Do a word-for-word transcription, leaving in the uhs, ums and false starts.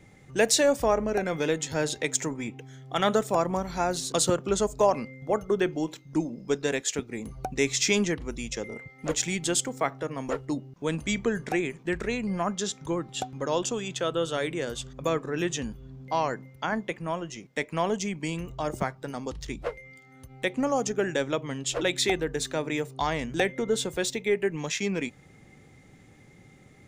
Let's say a farmer in a village has extra wheat. Another farmer has a surplus of corn. What do they both do with their extra grain? They exchange it with each other, which leads us to factor number two. When people trade, they trade not just goods, but also each other's ideas about religion, art, and technology. Technology being our factor number three. Technological developments, like say the discovery of iron, led to the sophisticated machinery